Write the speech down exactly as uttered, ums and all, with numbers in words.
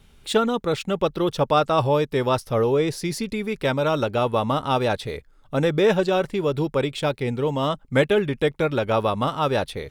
પરીક્ષાના પ્રશ્નપત્રો છપાતા હોય તેવા સ્થળોએ સીસીટીવી કેમેરા લગાવવામાં આવ્યા છે અને બે હજારથી વધુ પરીક્ષા કેન્દ્રોમાં મેટલ ડિટેક્ટર લગાવવામાં આવ્યા છે.